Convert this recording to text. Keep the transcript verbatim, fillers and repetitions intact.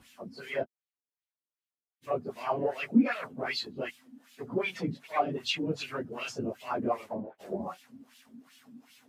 So yeah, talked to Mom. Like we got our prices. Like the queen takes pride that she wants to drink less than a five dollar bottle of wine.